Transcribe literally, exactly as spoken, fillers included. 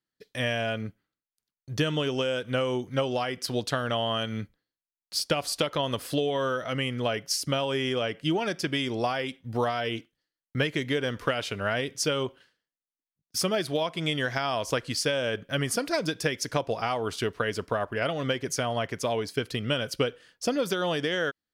and dimly lit, no no lights will turn on, stuff stuck on the floor. I mean, like smelly, like you want it to be light, bright, make a good impression, right? So somebody's walking in your house, like you said, I mean, sometimes it takes a couple hours to appraise a property. I don't want to make it sound like it's always fifteen minutes, but sometimes they're only there